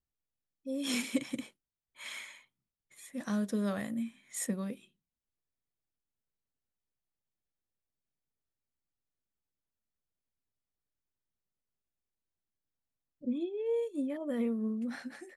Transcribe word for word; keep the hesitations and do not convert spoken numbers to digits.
えーすアウトドアやね。すごい。ええー、嫌だよ。